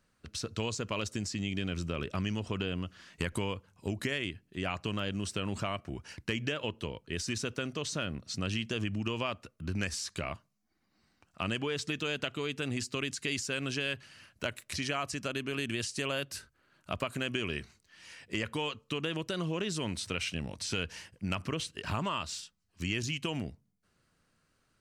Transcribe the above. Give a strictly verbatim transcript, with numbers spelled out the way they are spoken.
Toho se Palestinci nikdy nevzdali. A mimochodem, jako OK, já to na jednu stranu chápu. Teď jde o to, jestli se tento sen snažíte vybudovat dneska, anebo jestli to je takový ten historický sen, že tak křižáci tady byli dvě stě let a pak nebyli. Jako to jde o ten horizont strašně moc. Naprosto, Hamas věří tomu,